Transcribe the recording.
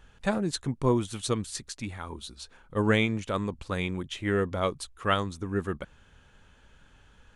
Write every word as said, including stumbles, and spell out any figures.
The town is composed of some sixty houses, arranged on the plain which hereabouts crowns the river bank.